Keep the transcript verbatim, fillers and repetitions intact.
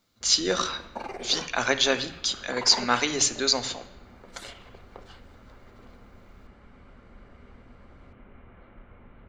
Tyr vit à Reykjavik avec son mari et ses deux enfants.